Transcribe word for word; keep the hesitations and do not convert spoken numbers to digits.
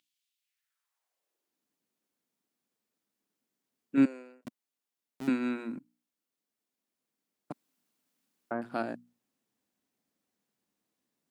うん。うんうん。はいはい。